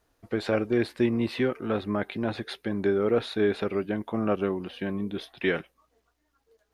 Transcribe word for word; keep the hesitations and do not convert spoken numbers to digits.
A pesar de este inicio, las máquinas expendedoras se desarrollan con la Revolución Industrial.